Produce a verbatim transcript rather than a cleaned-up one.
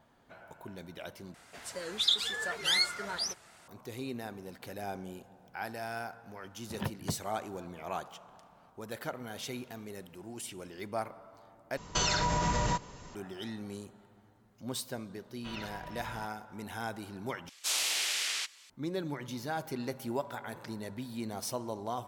وكل بدعة. انتهينا من الكلام على معجزة الإسراء والمعراج، وذكرنا شيئا من الدروس والعبر العلم مستنبطين لها من هذه المعجزة. من المعجزات التي وقعت لنبينا صلى الله